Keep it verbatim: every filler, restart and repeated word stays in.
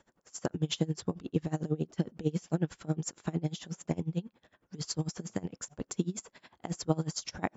Submissions will be evaluated based on a firm's financial standing, resources and expertise, as well as track